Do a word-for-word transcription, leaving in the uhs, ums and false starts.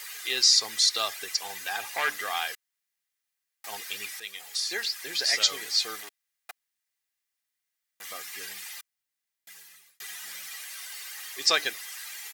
is some stuff that's on that hard drive on anything else. There's there's so, actually a server about getting. It's like an